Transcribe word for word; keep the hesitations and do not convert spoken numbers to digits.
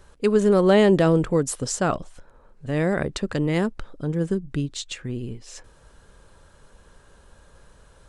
It was in a land down towards the south. There I took a nap under the beech trees.